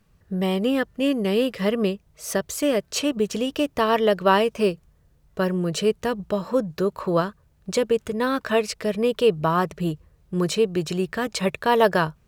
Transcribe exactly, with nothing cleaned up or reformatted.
मैंने अपने नए घर में सबसे अच्छे बिजली के तार लगवाए थे, पर मुझे तब बहुत दुख हुआ जब इतना खर्च करने के बाद भी मुझे बिजली का झटका लगा।